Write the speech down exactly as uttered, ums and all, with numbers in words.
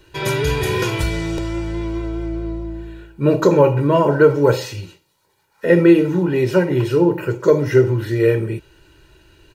Mon commandement, le voici. Aimez-vous les uns les autres comme je vous ai aimés.